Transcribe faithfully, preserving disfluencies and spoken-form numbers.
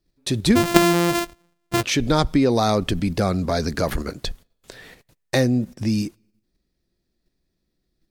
to do it should not be allowed to be done by the government. And the